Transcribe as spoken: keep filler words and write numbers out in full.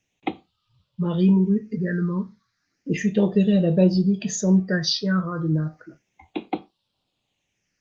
Marie mourut également et fut enterrée à la basilique Santa Chiara de Naples.